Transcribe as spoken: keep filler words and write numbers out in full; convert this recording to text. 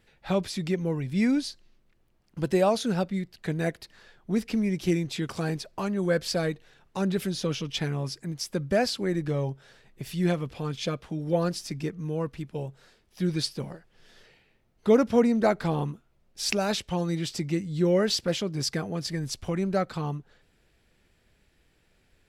helps you get more reviews, but they also help you connect with communicating to your clients on your website, on different social channels. And it's the best way to go if you have a pawn shop who wants to get more people through the store. Go to podium.com slash pawn leaders to get your special discount. Once again, it's podium.com